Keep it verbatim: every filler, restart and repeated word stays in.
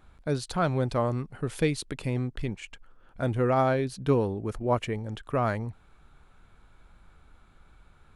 As time went on, her face became pinched, and her eyes dull with watching and crying.